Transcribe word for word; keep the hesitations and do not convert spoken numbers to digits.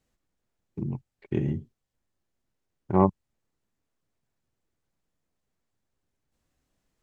Ok. No,